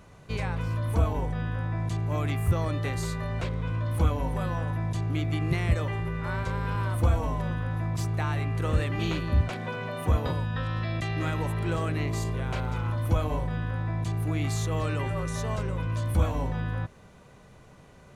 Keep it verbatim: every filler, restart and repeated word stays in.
Fuego, horizontes, fuego, fuego, mi dinero, fuego, está dentro de mí, fuego, nuevos clones, fuego, fui solo, fuego.